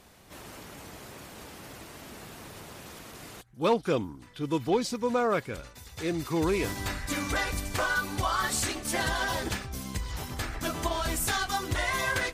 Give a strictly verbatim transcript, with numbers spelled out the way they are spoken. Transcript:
Welcome to the Voice of America in Korean. Direct from Washington, the Voice of America.